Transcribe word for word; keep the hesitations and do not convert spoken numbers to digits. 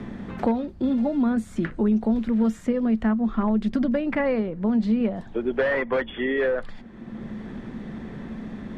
com um romance. Eu encontro você no oitavo round. Tudo bem, Caê? Bom dia. Tudo bem, bom dia.